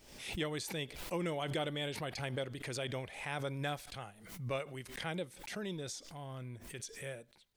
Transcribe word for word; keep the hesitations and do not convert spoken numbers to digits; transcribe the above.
You always think, oh no, I've got to manage my time better because I don't have enough time. But we've kind of turning this on its head.